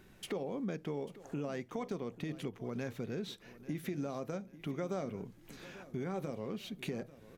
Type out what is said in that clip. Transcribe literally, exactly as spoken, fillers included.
Στο με το λαϊκότερο τίτλο που ανέφερες, η φυλάδα του Γαδάρου. Γάδαρος και